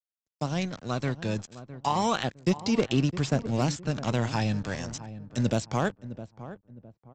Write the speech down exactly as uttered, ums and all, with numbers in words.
Fine leather goods, all at fifty to eighty percent less than other high-end brands. And the best part?